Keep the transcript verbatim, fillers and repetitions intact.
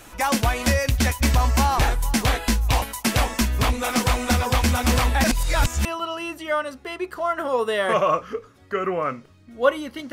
Girl whining, check the bumper. Left, right, up, down, wrong, down, wrong, down, wrong, down, wrong. And it's a little easier on his baby cornhole there. Good one. What do you think